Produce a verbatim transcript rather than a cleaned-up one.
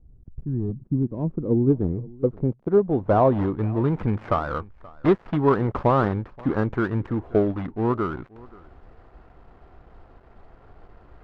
period, he was offered a living of considerable value in Lincolnshire, if he were inclined to enter into holy orders.